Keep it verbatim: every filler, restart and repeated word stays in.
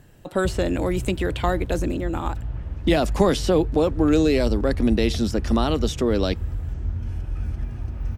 a person or you think you're a target doesn't mean you're not. Yeah, of course. So what really are the recommendations that come out of the story? Like,